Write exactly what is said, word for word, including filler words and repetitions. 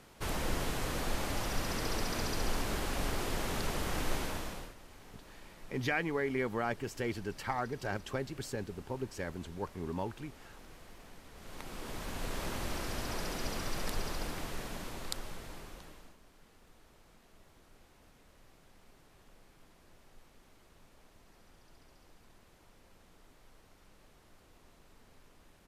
In January, Leo Varadkar stated a target to have twenty percent of the public servants working remotely.